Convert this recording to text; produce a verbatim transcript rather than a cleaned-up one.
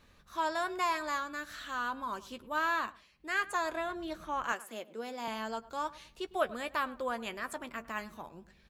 คอเริ่มแดงแล้วนะคะหมอคิดว่าน่าจะเริ่มมีคออักเสบด้วยแล้วแล้วก็ที่ปวดเมื่อยตามตัวเนี่ยน่าจะเป็นอาการของ